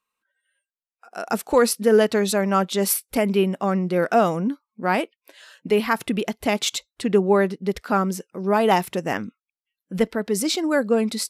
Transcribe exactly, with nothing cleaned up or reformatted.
Of course, the letters are not just standing on their own, right? They have to be attached to the word that comes right after them. The preposition we're going to